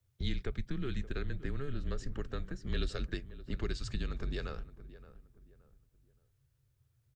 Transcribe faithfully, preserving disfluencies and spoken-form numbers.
Y el capítulo, literalmente, uno de los más importantes, me lo salté. Y por eso es que yo no entendía nada.